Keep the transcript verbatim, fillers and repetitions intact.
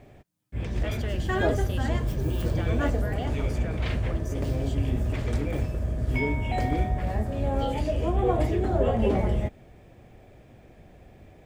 Restoration of the station is being done by Bernie Hellstrom of Point City, Michigan.